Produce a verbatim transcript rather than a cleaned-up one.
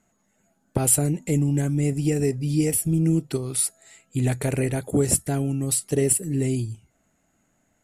Pasan en una media de diez minutos y la carrera cuesta unos tres lei.